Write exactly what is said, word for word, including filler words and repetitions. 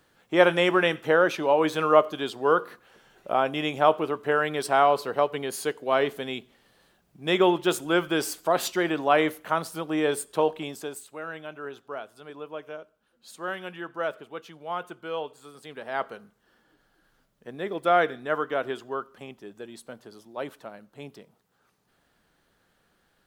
He had a neighbor named Parrish who always interrupted his work, uh, needing help with repairing his house or helping his sick wife, and he Nagel just lived this frustrated life, constantly, as Tolkien says, swearing under his breath. Does anybody live like that? Swearing under your breath, because what you want to build just doesn't seem to happen. And Nagel died and never got his work painted that he spent his lifetime painting.